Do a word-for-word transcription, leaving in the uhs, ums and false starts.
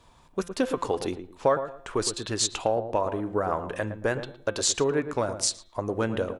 With difficulty, Clark twisted his tall body round and bent a distorted glance on the window.